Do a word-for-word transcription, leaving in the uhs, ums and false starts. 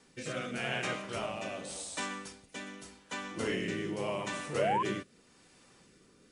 It's a man of class. We want Freddie.